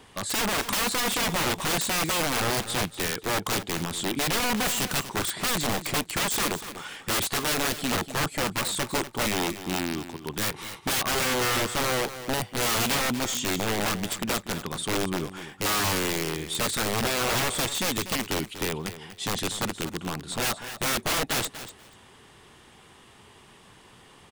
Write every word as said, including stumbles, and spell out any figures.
政府は感染症法の改正原案についてを書いています。医療物資確保、平時の強制力、えー、従わない企業公表罰則ということで、まあ、あのー、そのね、医療物資の備蓄であったりとか、そういうのを、えー、生産、予防を指示できるという規定をね、新設するということなんですが、えー、これに対して、